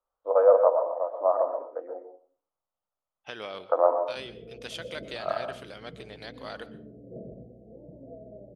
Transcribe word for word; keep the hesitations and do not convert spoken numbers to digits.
صغيرة طبعا، اسمها رمل الفيوم. حلو قوي. تمام. طيب انت شكلك يعني عارف الاماكن هناك وعارف.